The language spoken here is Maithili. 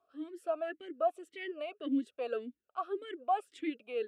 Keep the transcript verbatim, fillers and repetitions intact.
हम समय पर बस स्टैंड नहि पहुँचि पयलहुँ आ हमर बस छूटि गेल।